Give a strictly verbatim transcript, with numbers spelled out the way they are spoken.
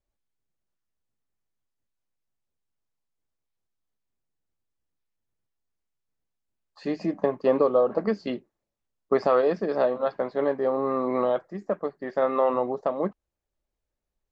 Sí, sí, te entiendo, la verdad que sí. Pues a veces hay unas canciones de un, un artista, pues quizás no nos gusta mucho,